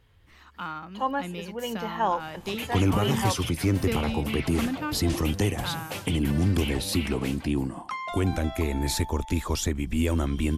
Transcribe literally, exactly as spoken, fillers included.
Thomas is willing to help. Con el bagaje suficiente para competir, sin fronteras, en el mundo del siglo veintiuno. Cuentan que en ese cortijo se vivía un ambiente